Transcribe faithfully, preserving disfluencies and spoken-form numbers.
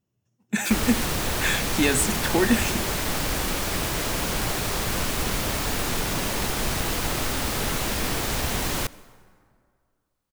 He has tortoise.